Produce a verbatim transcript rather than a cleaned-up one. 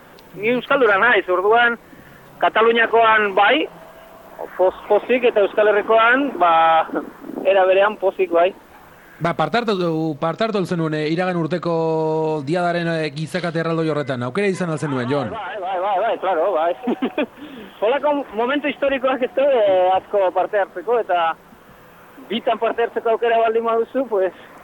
Ni euskaldura naiz, orduan, Kataluniakoan bai, pozik eta Euskal Herrikoan, ba, era berean pozik bai. Ba, partartu partartu zenuen iragan urteko diadaren gizakate erraldoi horretan, aukera izan altzen nuen, Jon? Bai, bai, bai, bai, claro, bai. Holako momentu historikoak ez du, asko parte hartzeko, eta bitan parte hartzeko aukera baldin baduzu, pues,